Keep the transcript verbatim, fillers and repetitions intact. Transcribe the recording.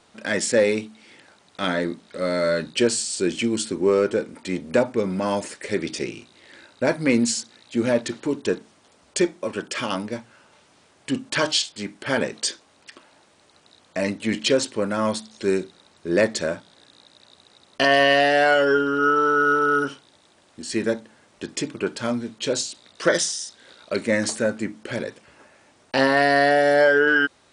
I say I uh, just uh, use the word the double mouth cavity. That means you had to put the tip of the tongue to touch the palate, and you just pronounce the letter L. You see that the tip of the tongue just press against uh, the palate. L.